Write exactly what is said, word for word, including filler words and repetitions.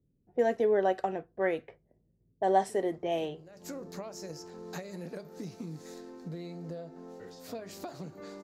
I feel like they were like on a break that lasted a day. Natural process. I ended up being being the first founder.